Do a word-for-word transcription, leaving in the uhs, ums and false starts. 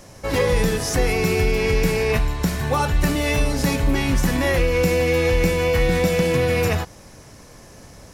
You see what the music means to me.